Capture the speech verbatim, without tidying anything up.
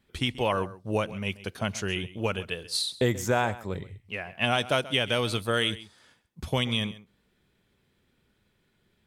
people are what make the country what it is. Exactly. Yeah. And I thought, yeah, that was a very poignant